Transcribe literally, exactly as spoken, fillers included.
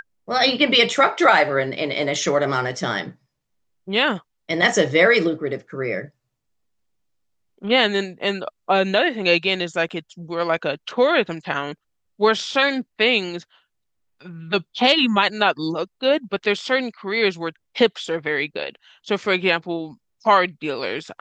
Well, you can be a truck driver in, in, in a short amount of time. Yeah. And that's a very lucrative career. Yeah, and then and another thing again is like it's we're like a tourism town where certain things the pay might not look good, but there's certain careers where tips are very good. So for example, car dealers.